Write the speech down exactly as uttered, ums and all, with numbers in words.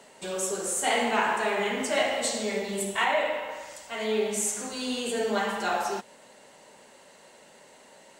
You're also setting back down into it, pushing your knees out, and then you're going to squeeze and lift up. So